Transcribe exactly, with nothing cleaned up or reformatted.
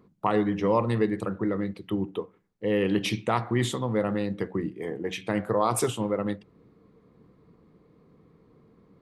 paio di giorni vedi tranquillamente tutto. E le città qui sono veramente qui, eh, le città in Croazia sono veramente